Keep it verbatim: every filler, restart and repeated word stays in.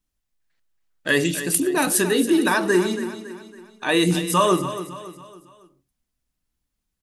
Aí a gente fica assim, ligado, você nem tem nada aí. Aí a gente só.